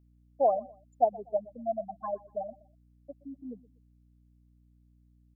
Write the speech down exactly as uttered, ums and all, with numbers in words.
"For," said the gentleman in the high chair, "it is me."